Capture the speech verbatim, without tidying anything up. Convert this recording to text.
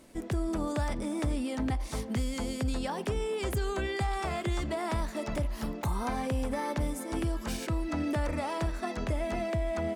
Tuğla iyime dünya güzelleri bexettir. Qayda biz yok şunda rahattir.